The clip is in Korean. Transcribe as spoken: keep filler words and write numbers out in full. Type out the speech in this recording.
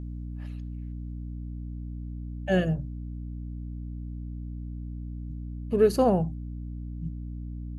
예. 그래서